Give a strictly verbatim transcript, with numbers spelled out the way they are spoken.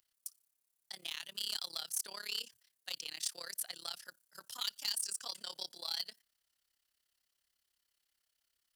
Anatomy, A Love Story by Dana Schwartz. I love her. Her podcast is called Noble Blood.